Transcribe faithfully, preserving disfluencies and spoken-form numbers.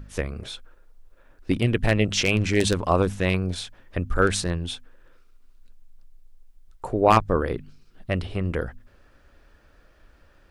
things. The independent changes of other things and persons cooperate and hinder.